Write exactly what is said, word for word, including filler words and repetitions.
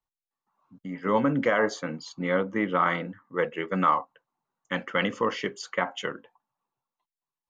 The Roman garrisons near the Rhine were driven out, and twenty-four ships captured.